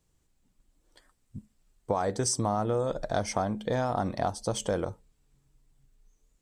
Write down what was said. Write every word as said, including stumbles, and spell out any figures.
Beides Male erscheint er an erster Stelle.